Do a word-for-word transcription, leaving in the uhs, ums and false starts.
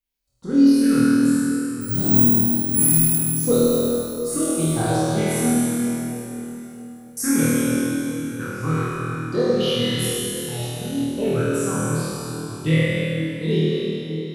Three circles, blue, foot. Sophie has three sons. Similarly, the verb delicious has three oral sounds: de, li,